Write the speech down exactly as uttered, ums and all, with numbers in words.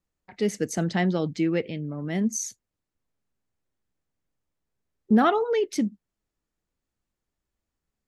practice, but sometimes I'll do it in moments. Not only to